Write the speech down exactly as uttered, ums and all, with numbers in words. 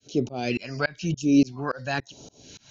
occupied and refugees were evacuated.